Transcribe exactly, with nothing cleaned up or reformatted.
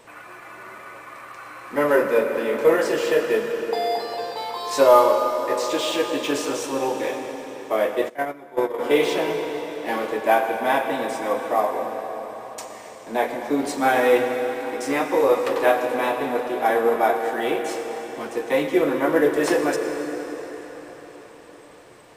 Remember that the encoders are shifted, so it's just shifted just this little bit. But it found the location, and with adaptive mapping, it's no problem. And that concludes my example of adaptive mapping with the iRobot Create. I want to thank you, and remember to visit my